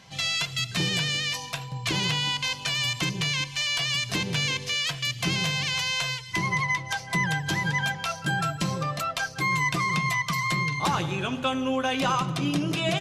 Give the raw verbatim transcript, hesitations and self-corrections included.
ஆயிரம் கண்ணுடையா இங்கே